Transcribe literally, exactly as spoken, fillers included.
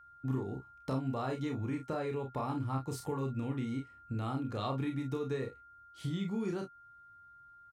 Bro ತಮ್ ಬಾಯ್ಗೆ ಉರಿತಾ ಇರೋ ಪಾನ್ ಹಾಕುಸ್ಕೊಳೋದ್ ನೋಡಿ ನಾನ್ ಗಾಬ್ರಿ ಬಿದ್ದೋದೆ. ಹೀಗೂ ಇರತ್